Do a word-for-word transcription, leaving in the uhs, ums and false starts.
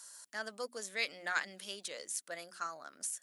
Now, the book was written not in pages, but in columns.